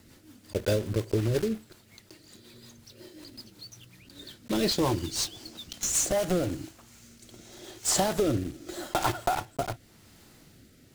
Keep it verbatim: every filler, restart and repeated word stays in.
gebelden hebben. Nice ones. Seven. Seven.